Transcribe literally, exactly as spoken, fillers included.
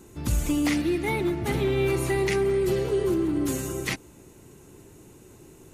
तेरे दर पर सनम